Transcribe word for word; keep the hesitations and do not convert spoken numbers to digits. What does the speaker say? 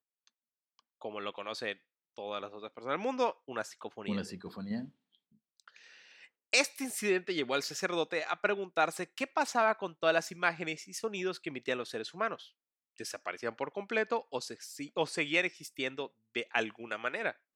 como lo conocen todas las otras personas del mundo, una psicofonía. Una psicofonía. Este incidente llevó al sacerdote a preguntarse qué pasaba con todas las imágenes y sonidos que emitían los seres humanos. ¿Desaparecían por completo o, se, o seguían existiendo de alguna manera?